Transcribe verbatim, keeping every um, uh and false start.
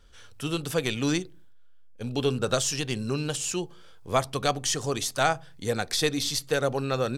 Τούτον το φακελούδι, που τον τατάσου και την νούνα σου, βάρ' το κάπου ξεχωριστά για να ξέρεις ύστερα από να το ανοίξεις.